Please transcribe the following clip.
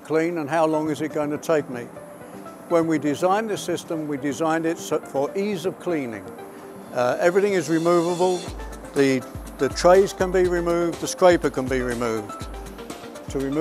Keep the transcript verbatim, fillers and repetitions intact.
Clean, and how long is it going to take me? When we designed the system, we designed it for ease of cleaning. Uh, everything is removable. The, the trays can be removed, the scraper can be removed. To remove